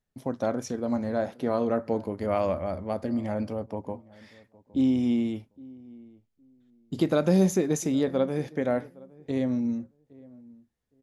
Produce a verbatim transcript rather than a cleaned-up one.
confortar de cierta manera es que va a durar poco, que va, va- va a terminar dentro de poco. Y, y que trates de, se- de seguir, trates de esperar. Em,